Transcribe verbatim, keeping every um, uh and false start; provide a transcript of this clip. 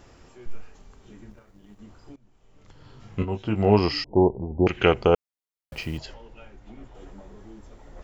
ну ты можешь что сберкота учить